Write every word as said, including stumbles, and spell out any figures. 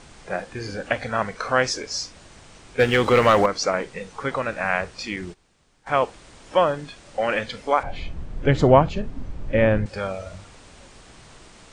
that this is an economic crisis, then you'll go to my website and click on an ad to help fund OnEnterFlash. Thanks for watching, and uh,